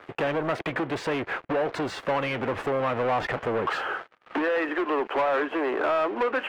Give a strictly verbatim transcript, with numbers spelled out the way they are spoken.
game. It must be good to see Walters finding a bit of form over the last couple of weeks. Yeah, he's a good little player, isn't he? Um, look, that's